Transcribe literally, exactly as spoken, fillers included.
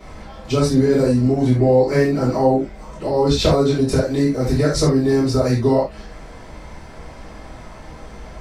Just the way that he moves the ball in and out, always challenging the technique, and to get some of the names that he got.